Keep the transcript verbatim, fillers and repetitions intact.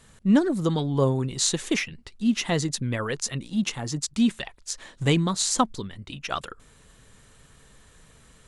None of them alone is sufficient. Each has its merits and each has its defects. They must supplement each other.